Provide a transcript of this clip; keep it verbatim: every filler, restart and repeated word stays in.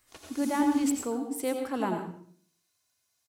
गोदान लिस्तखौ सेभ खालाम।